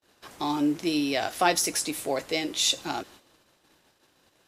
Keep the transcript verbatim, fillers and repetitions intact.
on the uh, five sixty-fourth inch uh,